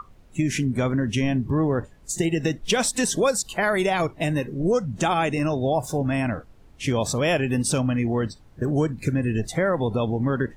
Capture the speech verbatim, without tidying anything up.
Governor Jan Brewer stated that justice was carried out and that Wood died in a lawful manner. She also added, in so many words, that Wood committed a terrible double murder